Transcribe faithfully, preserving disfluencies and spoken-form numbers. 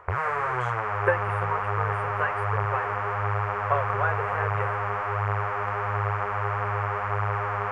Thank you so much, Bruce, and thanks for inviting me. Oh, glad to have you.